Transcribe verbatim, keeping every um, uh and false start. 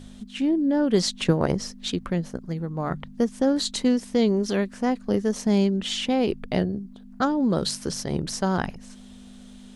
"Did you notice, Joyce," she presently remarked, "that those two things are exactly the same shape and almost the same size?"